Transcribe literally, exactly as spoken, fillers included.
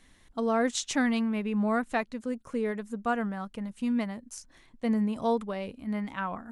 A large churning may be more effectively cleared of the buttermilk in a few minutes than in the old way in an hour.